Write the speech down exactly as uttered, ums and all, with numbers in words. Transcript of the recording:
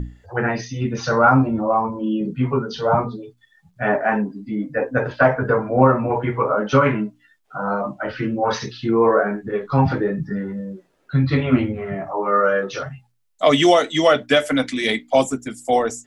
when I see the surrounding around me, the people that surround me, uh, and the that, that the fact that there are more and more people are joining, um, I feel more secure and uh, confident in continuing uh, our uh, journey. Oh, you are you are definitely a positive force